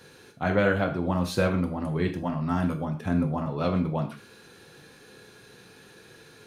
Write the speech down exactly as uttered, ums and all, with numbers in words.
I'd rather have the one oh seven, the one oh eight, the one oh nine, the one ten, the one eleven, the one twenty.